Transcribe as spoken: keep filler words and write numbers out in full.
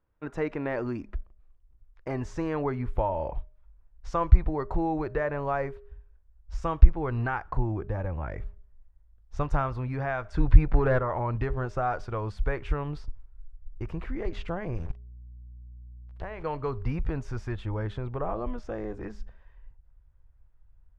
taking that leap and seeing where you fall. Some people were cool with that in life. Some people are not cool with that in life. Sometimes when you have two people that are on different sides of those spectrums, it can create strain. I ain't gonna go deep into situations, but all I'm gonna say is it's